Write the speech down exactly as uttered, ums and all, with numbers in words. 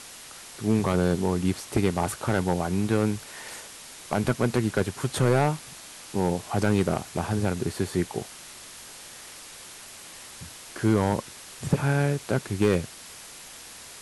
누군가는 뭐 립스틱에 마스카라 뭐 완전 반짝반짝이까지 붙여야 뭐 화장이다 나 하는 사람도 있을 수 있고, 그 어 살짝 그게